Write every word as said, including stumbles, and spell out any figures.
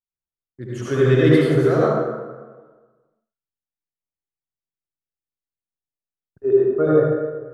Et tu connais des mecs qui font ça? Et, ouais.